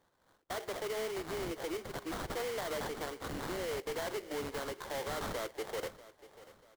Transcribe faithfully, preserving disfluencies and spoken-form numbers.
بعد به خودمون میگیم یه سری سیستم نباشه کم چیزه به درد گلدان کاغذ باید بخوره.